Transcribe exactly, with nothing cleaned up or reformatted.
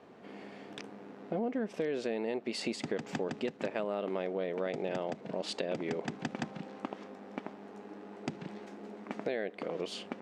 I wonder if there's an N P C script for "Get the hell out of my way right now, or I'll stab you." There it goes.